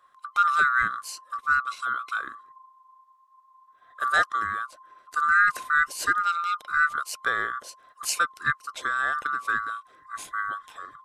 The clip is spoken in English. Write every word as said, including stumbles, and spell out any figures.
Reads Fred Hamilton. And that means the news first suddenly leaped over its bones and swept up the triangular villa of Morocco.